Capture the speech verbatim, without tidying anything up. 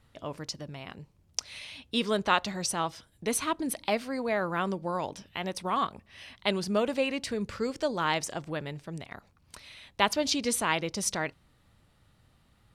over to the man. Evelyn thought to herself, this happens everywhere around the world, and it's wrong, and was motivated to improve the lives of women from there. That's when she decided to start